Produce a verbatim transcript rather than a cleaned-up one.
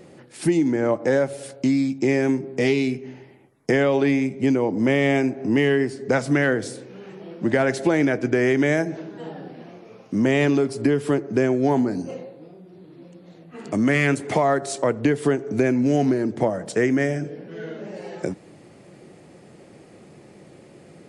female, F E M A L E, you know, man, marries, that's marriage. We got to explain that today, amen? Man looks different than woman. A man's parts are different than woman parts, amen?